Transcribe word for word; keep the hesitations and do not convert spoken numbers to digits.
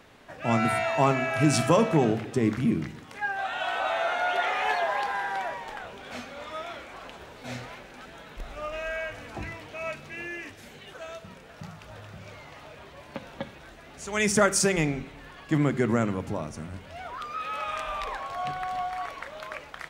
on, on his vocal debut. So when he starts singing, give him a good round of applause, all right?